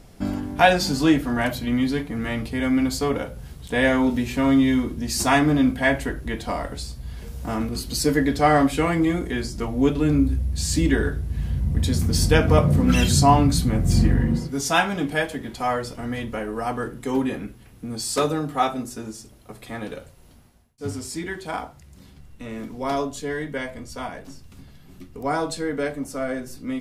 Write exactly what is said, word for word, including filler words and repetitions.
Hi, this is Lee from Rhapsody Music in Mankato, Minnesota. Today I will be showing you the Simon and Patrick guitars. Um, the specific guitar I'm showing you is the Woodland Cedar, which is the step up from their Songsmith series. The Simon and Patrick guitars are made by Robert Godin in the southern provinces of Canada. It has a cedar top and wild cherry back and sides. The wild cherry back and sides make